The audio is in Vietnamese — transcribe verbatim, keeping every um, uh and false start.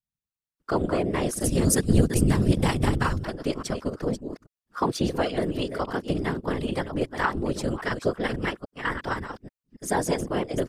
Cổng game này sở hữu rất nhiều tính năng hiện đại đảm bảo thuận tiện cho cầu thủ. Không chỉ vậy, đơn vị có các tính năng quản lý đặc biệt tạo môi trường cá cược lành mạnh, an toàn. Giá rẻ web được